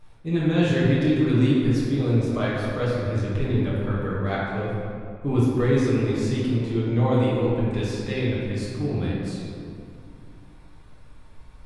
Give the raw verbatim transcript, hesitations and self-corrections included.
In a measure, he did relieve his feelings by expressing his opinion of Herbert Ratcliffe, who was brazenly seeking to ignore the open disdain of his schoolmates.